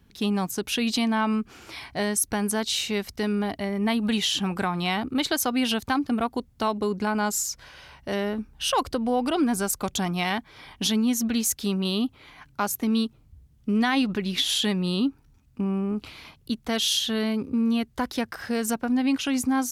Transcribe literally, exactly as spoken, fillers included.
Takiej nocy przyjdzie nam spędzać w tym najbliższym gronie. Myślę sobie, że w tamtym roku to był dla nas szok, to było ogromne zaskoczenie, że nie z bliskimi, a z tymi najbliższymi. I też nie tak jak zapewne większość z nas